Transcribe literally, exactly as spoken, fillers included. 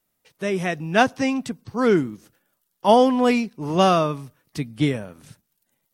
They had nothing to prove, only love to give.